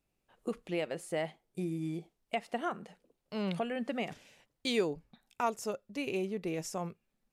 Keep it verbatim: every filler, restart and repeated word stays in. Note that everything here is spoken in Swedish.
upplevelse i efterhand. Mm. Håller du inte med? Jo, alltså det är ju det som